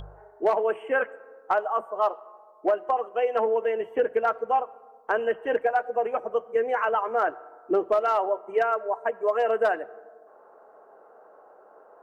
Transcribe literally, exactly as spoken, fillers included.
وهو الشرك الأصغر. والفرق بينه وبين الشرك الأكبر أن الشرك الأكبر يحبط جميع الأعمال من صلاة وصيام وحج وغير ذلك،